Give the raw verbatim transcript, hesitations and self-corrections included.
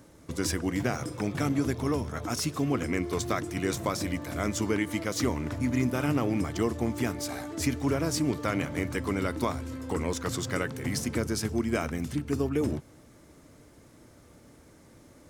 de seguridad con cambio de color, así como elementos táctiles facilitarán su verificación y brindarán aún mayor confianza. Circulará simultáneamente con el actual. Conozca sus características de seguridad en doble u doble u doble u punto